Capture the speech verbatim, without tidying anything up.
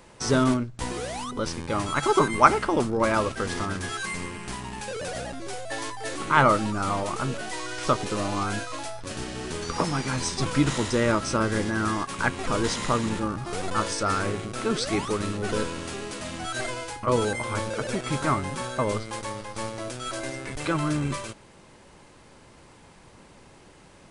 Zone. Let's get going. I called it. Why did I call it Royale the first time? I don't know. I'm stuck with the wrong line. Oh my god, it's such a beautiful day outside right now. I probably this is probably gonna go outside, go skateboarding a little bit. Oh, oh I, I think keep going. Oh, let's keep going.